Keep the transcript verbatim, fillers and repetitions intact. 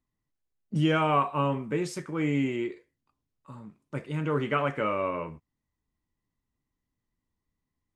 Yeah, um, basically, um, like Andor, he got like a